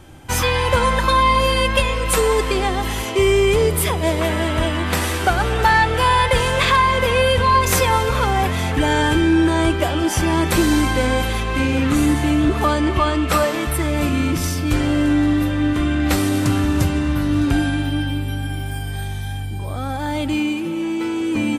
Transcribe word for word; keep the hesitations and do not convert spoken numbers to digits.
是轮回已经注定一切，茫茫的人海，你我相会，咱来感谢天地，平平凡凡过这一生。我爱你。